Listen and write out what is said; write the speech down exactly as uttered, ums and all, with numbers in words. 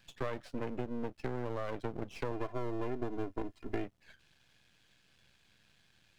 strikes and they didn't materialize, it would show the whole labor movement to be